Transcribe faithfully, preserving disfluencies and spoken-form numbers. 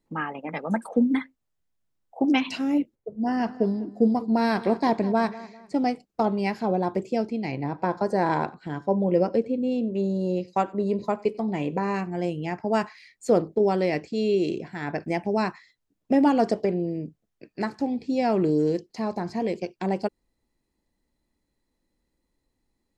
มาอะไรเงี้ยแต่ว่ามันคุ้มนะคุ้มไหมใช่คุ้มมากคุ้มคุ้มมากๆแล้วกลายเป็นว่าใช่ไหมตอนนี้ค่ะเวลาไปเที่ยวที่ไหนนะปาก็จะหาข้อมูลเลยว่าเอ้ยที่นี่มีคอร์สมียิมคอร์สฟิตตรงไหนบ้างอะไรอย่างเงี้ยเพราะว่าส่วนตัวเลยอะที่หาแบบเนี้ยเพราะว่าไม่ว่าเราจะเป็นนักท่องเที่ยวหรือชาวต่างชาติหรืออะไรก็